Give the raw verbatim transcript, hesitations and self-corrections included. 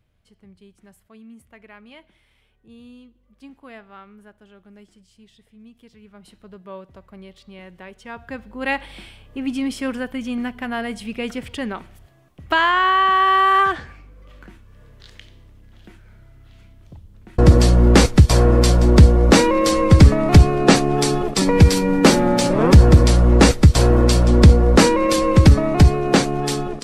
się tym dzielić na swoim Instagramie. I dziękuję Wam za to, że oglądaliście dzisiejszy filmik. Jeżeli Wam się podobało, to koniecznie dajcie łapkę w górę i widzimy się już za tydzień na kanale Dźwigaj Dziewczyno. Pa!